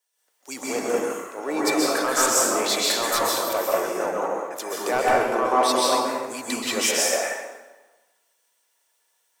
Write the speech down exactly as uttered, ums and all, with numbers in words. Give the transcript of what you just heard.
We win. Marines are the Constellation Council to fight the unknown, and through adaptive problem solving, we do just that.